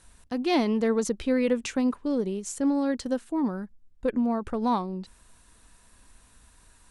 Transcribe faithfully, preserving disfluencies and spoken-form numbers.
Again, there was a period of tranquility similar to the former, but more prolonged.